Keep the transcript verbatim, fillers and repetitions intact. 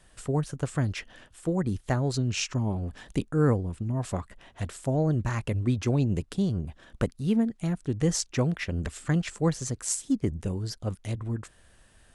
Fourth of the French, forty thousand strong, the Earl of Norfolk, had fallen back and rejoined the king, but even after this junction the French forces exceeded those of Edward.